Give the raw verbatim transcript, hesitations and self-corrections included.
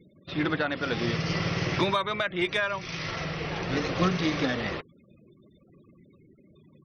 Seat बचाने पे लगी है। क्यों बाबे, मैं ठीक कह रहा हूँ? बिल्कुल ठीक कह रहे हैं।